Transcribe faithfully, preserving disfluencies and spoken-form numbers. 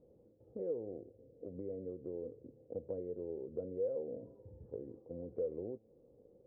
Eu, o biênio do companheiro Daniel foi com muita luta.